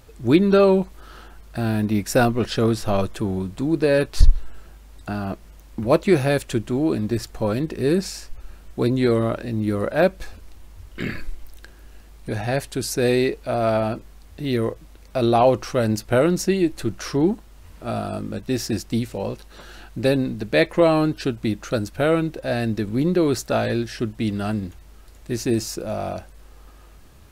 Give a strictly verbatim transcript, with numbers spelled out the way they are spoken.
window, and the example shows how to do that. Uh, what you have to do in this point is, when you're in your app, you have to say uh, here allow transparency to true, um, but this is default. Then the background should be transparent and the window style should be none. This is uh,